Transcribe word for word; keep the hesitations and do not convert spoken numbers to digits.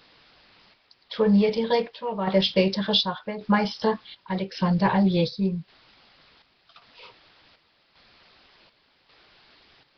Turnierdirektor war der spätere Schachweltmeister Alexander Aljechin.